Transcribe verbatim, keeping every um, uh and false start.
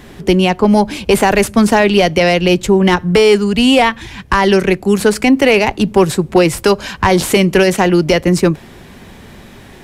Tenía como esa responsabilidad de haberle hecho una veeduría a los recursos que entrega y por supuesto al Centro de Salud de Atención